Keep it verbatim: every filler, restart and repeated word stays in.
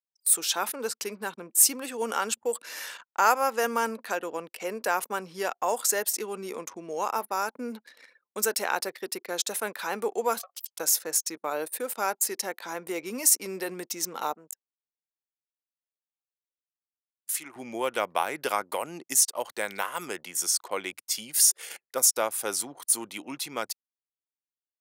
zu schaffen. Das klingt nach einem ziemlich hohen Anspruch, aber wenn man Calderon kennt, darf man hier auch Selbstironie und Humor erwarten. Unser Theaterkritiker Stefan Keim beobachtet das Festival. Für Fazit, Herr Keim, wie ging es Ihnen denn mit diesem Abend? Viel Humor dabei. Dragon ist auch der Name dieses Kollektivs, das da versucht, so die ultimative